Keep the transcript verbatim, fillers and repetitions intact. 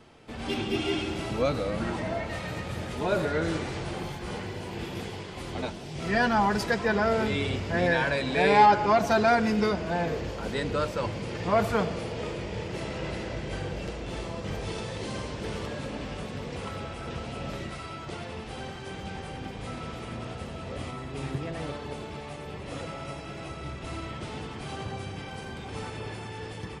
ಏನ ಹೊಡಿಸ್ಕತ್ತಿಯಲ್ಲ ತೋರ್ಸಲ್ಲ ನಿಂದು ಅದೇನ್ ತೋರ್ಸು ತೋರ್ಸು